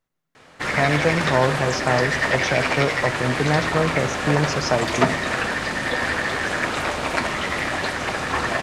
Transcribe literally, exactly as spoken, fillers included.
Camden Hall has housed a chapter of International Thespian Society.